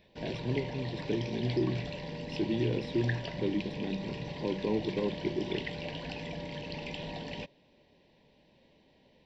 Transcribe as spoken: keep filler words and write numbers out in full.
As Hamilton sustained an injury, Sevilla assumed the leader's mantle, although without good results.